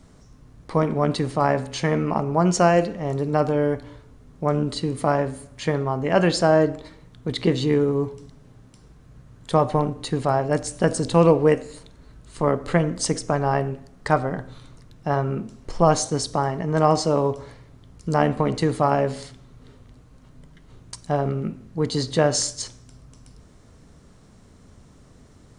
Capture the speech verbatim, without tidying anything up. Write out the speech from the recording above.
point one two five trim on one side and another one two five trim on the other side, which gives you twelve point two five. That's that's the total width for a print six by nine cover, um, plus the spine, and then also nine point two five, um, which is just